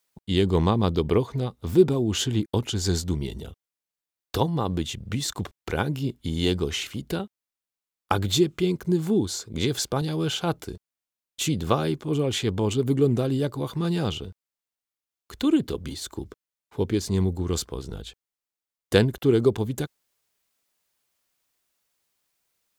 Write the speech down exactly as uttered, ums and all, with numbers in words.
i jego mama Dobrochna wybałuszyli oczy ze zdumienia. To ma być biskup Pragi i jego świta? A gdzie piękny wóz, gdzie wspaniałe szaty? Ci dwaj, pożal się Boże, wyglądali jak łachmaniarze. Który to biskup? Chłopiec nie mógł rozpoznać. Ten, którego powita